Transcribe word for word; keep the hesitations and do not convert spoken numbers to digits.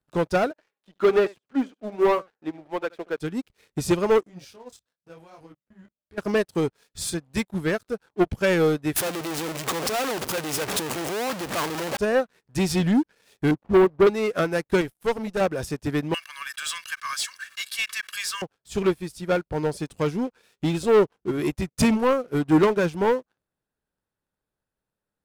Cantal, qui connaissent plus ou moins les mouvements d'action catholique. Et c'est vraiment une chance d'avoir pu permettre cette découverte auprès euh, des femmes et des hommes du Cantal, auprès des acteurs ruraux, des parlementaires, des élus, euh, qui ont donné un accueil formidable à cet événement pendant les deux ans de préparation et qui étaient présents sur le festival pendant ces trois jours. Et ils ont euh, été témoins euh, de l'engagement